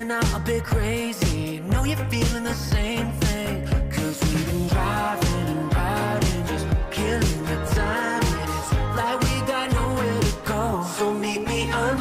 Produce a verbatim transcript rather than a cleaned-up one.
Now a bit crazy, know you're feeling the same thing. Cause we've been driving and riding, just killing the time. And it's like we got nowhere to go. So meet me on